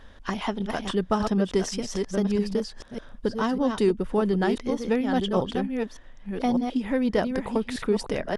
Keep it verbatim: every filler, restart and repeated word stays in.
I haven't got to the bottom of this yet, said Eustace, but I will do before the night is very much older. And he hurried up the corkscrew stair.